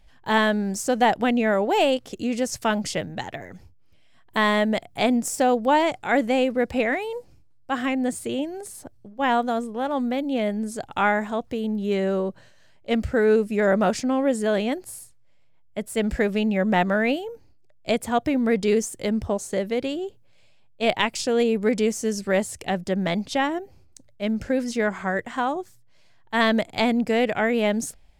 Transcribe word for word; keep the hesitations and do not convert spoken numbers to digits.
um, so that when you're awake, you just function better. Um, and so what are they repairing behind the scenes? Well, those little minions are helping you improve your emotional resilience. It's improving your memory. It's helping reduce impulsivity. It actually reduces risk of dementia, improves your heart health, um, and good R E Ms